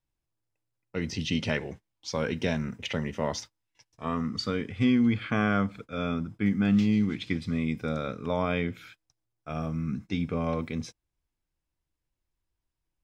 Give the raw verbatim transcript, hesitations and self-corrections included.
O T G cable. So again, extremely fast. Um, so here we have uh, the boot menu, which gives me the live um, debug and